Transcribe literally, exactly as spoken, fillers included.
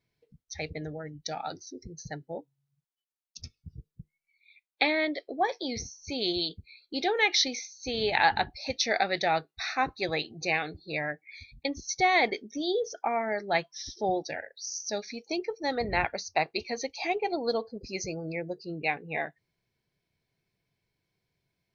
type in the word dog, something simple. And what you see, you don't actually see a, a picture of a dog populate down here. Instead, these are like folders. So if you think of them in that respect, because it can get a little confusing when you're looking down here.